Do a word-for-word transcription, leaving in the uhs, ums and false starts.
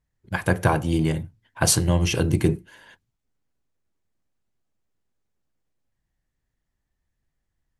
محتاج تعديل يعني، حاسس ان هو مش قد كده.